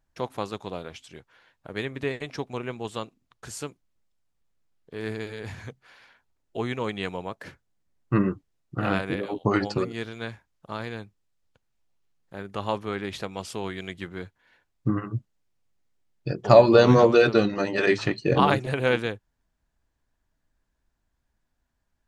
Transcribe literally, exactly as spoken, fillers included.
Çok fazla kolaylaştırıyor. Ya benim bir de en çok moralimi bozan kısım eee, oyun oynayamamak. Hı. Evet, bir de Yani o o- boyutu onun var. yerine aynen. Yani daha böyle işte masa oyunu gibi Hı. Ya, tavlaya oyunlar mavlaya oynamakta. dönmen gerekecek yani. Aynen öyle.